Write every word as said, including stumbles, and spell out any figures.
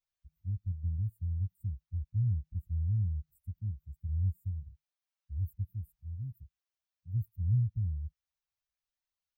Я подберу свое лицо вплотную к прислоненному к стеклу со стороны сада. Я вскочил с кровати, гости моментально